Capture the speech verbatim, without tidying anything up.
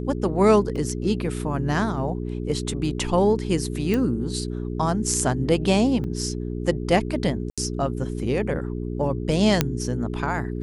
What the world is eager for now is to be told his views on Sunday games, the decadence of the theater, or bands in the park.